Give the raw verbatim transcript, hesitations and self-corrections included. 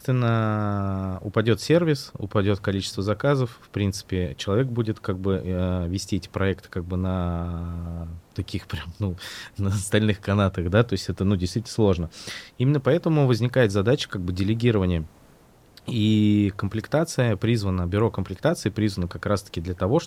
Соответственно, упадет сервис, упадет количество заказов. В принципе, человек будет как бы э, вести эти проекты как бы на таких прям, ну, на стальных канатах, да, то есть это, ну, действительно сложно. Именно поэтому возникает задача как бы делегирования. И комплектация призвана, бюро комплектации призвано как раз-таки для того,